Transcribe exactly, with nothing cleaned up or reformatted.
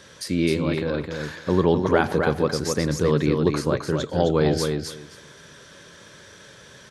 see like a, like a, a little, a little graphic, graphic of what sustainability, of what sustainability looks like. There's, like. There's always, always